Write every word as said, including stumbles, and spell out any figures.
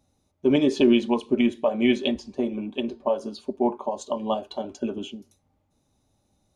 The miniseries was produced by Muse Entertainment Enterprises for broadcast on Lifetime Television.